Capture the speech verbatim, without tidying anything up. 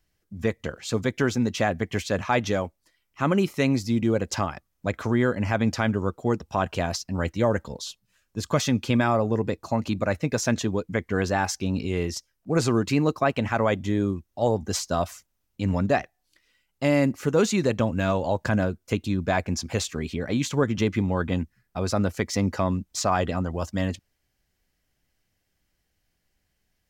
Victor. So Victor's in the chat. Victor said, hi, Joe. How many things do you do at a time, like career and having time to record the podcast and write the articles? This question came out a little bit clunky, but I think essentially what Victor is asking is, what does the routine look like and how do I do all of this stuff in one day? And for those of you that don't know, I'll kind of take you back in some history here. I used to work at J P Morgan. I was on the fixed income side on their wealth management.